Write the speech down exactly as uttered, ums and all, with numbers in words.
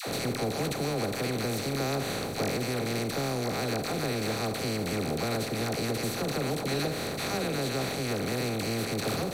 وكوتوا وكريم بنزيما وإيدر ميليتاو على أمل اللحاق بالمباراة النهائية السنة المقبلة حال نجاح الميرينجي في تخطي